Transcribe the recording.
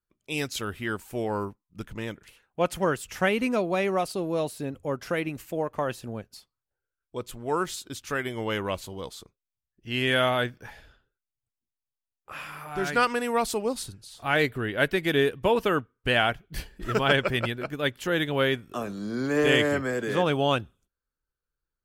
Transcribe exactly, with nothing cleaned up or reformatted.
answer here for the Commanders. What's worse, trading away Russell Wilson or trading for Carson Wentz? What's worse is trading away Russell Wilson. Yeah, I, there's I, not many Russell Wilsons. I agree. I think it is. Both are bad, in my opinion. Like trading away unlimited. There's only one.